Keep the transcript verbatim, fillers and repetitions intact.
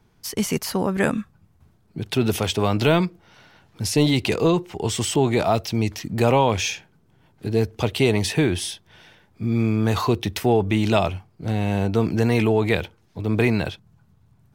i sitt sovrum. Jag trodde först det var en dröm. Men sen gick jag upp och så såg jag att mitt garage, det är ett parkeringshus med sjuttiotvå bilar. De, den är i lågor och de brinner.